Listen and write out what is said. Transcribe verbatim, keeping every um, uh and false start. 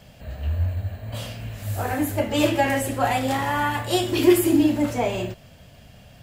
और हम इसका बेल कर रहे को आया एक भी रस्सी नहीं बचाए।